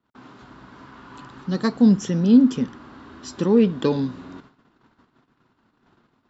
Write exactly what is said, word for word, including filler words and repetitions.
на каком цементе строить дом?